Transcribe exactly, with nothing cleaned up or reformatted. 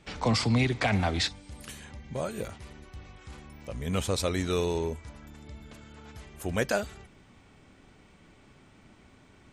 consumir cannabis. Vaya. ¿También nos ha salido fumeta?